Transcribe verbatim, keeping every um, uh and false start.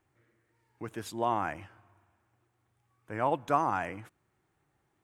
with this lie. They all die